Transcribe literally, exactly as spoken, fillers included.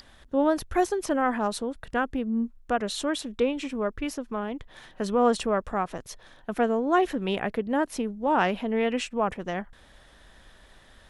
The woman's presence in our household could not be but a source of danger to our peace of mind, as well as to our profits, and for the life of me I could not see why Henrietta should want her there.